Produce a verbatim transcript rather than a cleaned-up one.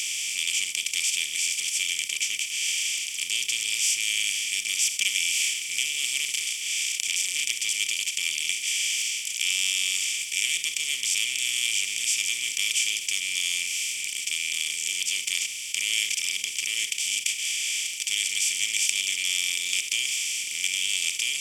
na našom podcaste, ak by ste to chceli vypočuť. A bolo to vlastne jedna z prvých minulého roka, čo som to, takto sme to odpálili. A ja iba poviem za mňa, že mne sa veľmi páčil ten, ten v úvodzovkách projekt alebo projektík, ktorý sme si vymysleli na leto, minulé leto,